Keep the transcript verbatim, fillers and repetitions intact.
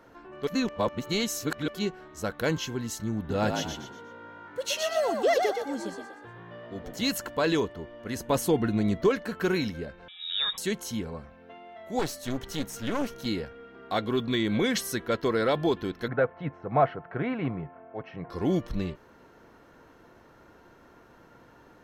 Здесь выклики заканчивались неудачей. Почему, дядя Кузя? У птиц к полету приспособлены не только крылья, все тело. Кости у птиц легкие, а грудные мышцы, которые работают, когда птица машет крыльями, очень крупные.